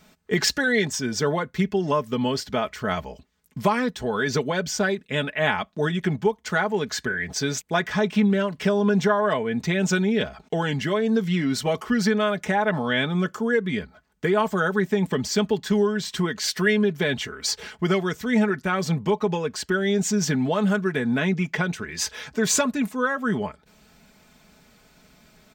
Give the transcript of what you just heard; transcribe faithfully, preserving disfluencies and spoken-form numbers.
Experiences are what people love the most about travel. Viator is a website and app where you can book travel experiences like hiking Mount Kilimanjaro in Tanzania or enjoying the views while cruising on a catamaran in the Caribbean. They offer everything from simple tours to extreme adventures. With over three hundred thousand bookable experiences in one hundred ninety countries, there's something for everyone.